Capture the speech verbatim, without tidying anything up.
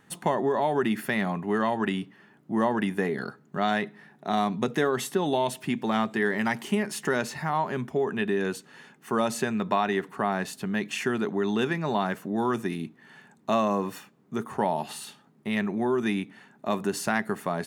part, we're already found. We're already we're already there, right? Um, but there are still lost people out there, and I can't stress how important it is for us in the body of Christ to make sure that we're living a life worthy of the cross and worthy of the sacrifice.